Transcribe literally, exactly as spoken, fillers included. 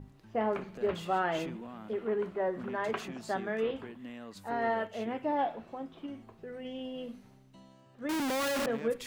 sounds divine. It really does. Nice and summery. Uh, and I got one, two, three, three more of the whipped